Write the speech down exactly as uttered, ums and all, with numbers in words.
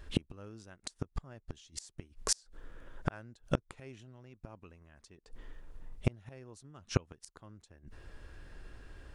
He blows at the pipe as she speaks, and, occasionally bubbling at it, inhales much of its content.